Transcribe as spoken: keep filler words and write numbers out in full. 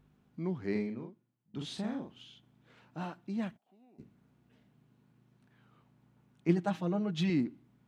no reino dos céus. Ah, e aqui, ele está falando de